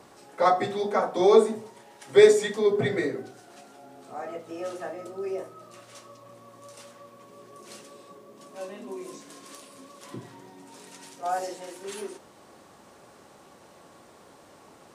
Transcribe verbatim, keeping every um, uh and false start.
capítulo quatorze, versículo primeiro. Glória a Deus, aleluia. Aleluia. Glória a Jesus.